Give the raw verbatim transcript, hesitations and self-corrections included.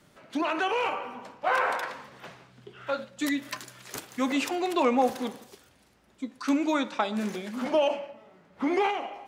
들어간다고? 아! 아 저기 여기 현금도 얼마 없고 저 금고에 다 있는데. 금고? 금고?